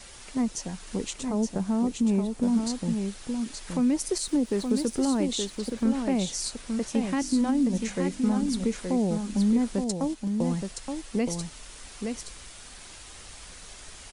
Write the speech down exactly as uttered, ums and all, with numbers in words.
Letter which told the hard news bluntly. For Mister Smithers was obliged to confess that he had known the truth months before and never told the boy, lest